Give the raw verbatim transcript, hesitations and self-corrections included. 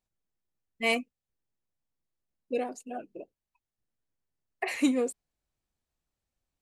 ايه. بسرعة بسرعة بسرعة. ايوه.